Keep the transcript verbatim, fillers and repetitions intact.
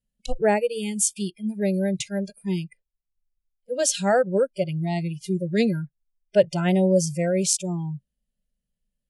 put Raggedy Ann's feet in the wringer and turned the crank. It was hard work getting Raggedy through the wringer, but Dinah was very strong.